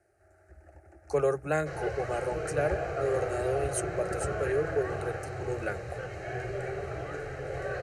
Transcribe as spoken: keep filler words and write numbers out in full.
Color blanco o marrón claro, adornado en su parte superior por un retículo blanco.